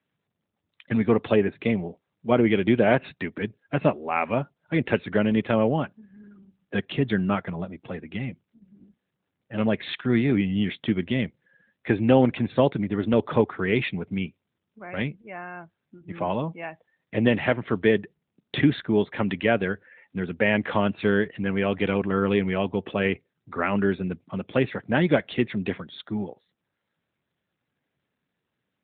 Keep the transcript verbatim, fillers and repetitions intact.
and we go to play this game. Well, why do we got to do that? That's stupid. That's not lava. I can touch the ground anytime I want. Mm-hmm. The kids are not going to let me play the game. Mm-hmm. And I'm like, screw you, your stupid game. Because no one consulted me. There was no co-creation with me. Right? right? Yeah. Mm-hmm. You follow? Yeah. And then, heaven forbid, two schools come together, and there's a band concert, and then we all get out early, and we all go play grounders in the, on the place. Now you got kids from different schools.